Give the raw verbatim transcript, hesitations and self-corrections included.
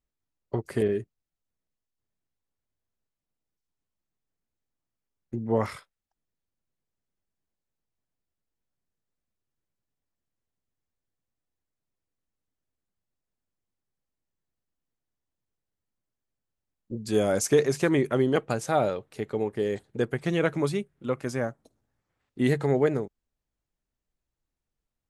Ok. Buah. Ya, es que, es que a mí, a mí me ha pasado que como que de pequeño era como sí, lo que sea. Y dije como, bueno,